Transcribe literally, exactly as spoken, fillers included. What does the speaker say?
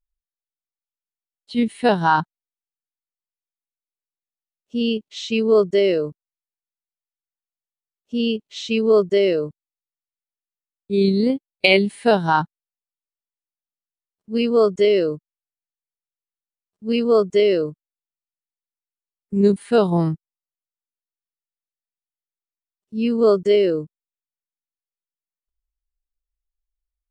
Tu feras. He, she will do. He, she will do. Il, elle fera. We will do. We will do. Nous ferons. You will do.